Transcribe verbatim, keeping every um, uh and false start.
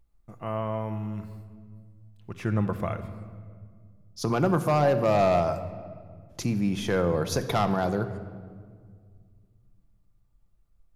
Um, what's your number five? So my number five uh, T V show, or sitcom rather,